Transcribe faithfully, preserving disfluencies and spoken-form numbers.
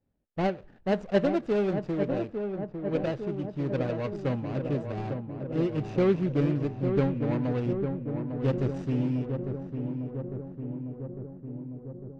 That, that's, I think it's the other thing too, like, with S C B Q that I love so much is that it, it shows you games that you don't normally get to see.